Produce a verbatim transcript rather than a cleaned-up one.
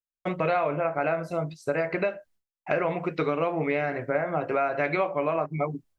كام طريقة أقولها لك عليها مثلًا في السريع كده، حلوة ممكن تجرّبهم يعني فاهم، هتبقى هتعجبك والله العظيم أوي.